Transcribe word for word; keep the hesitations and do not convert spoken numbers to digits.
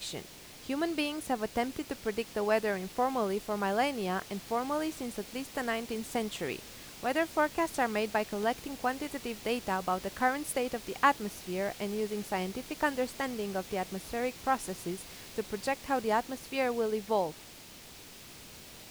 Human beings have attempted to predict the weather informally for millennia and formally since at least the nineteenth century. Weather forecasts are made by collecting quantitative data about the current state of the atmosphere and using scientific understanding of the atmospheric processes to project how the atmosphere will evolve.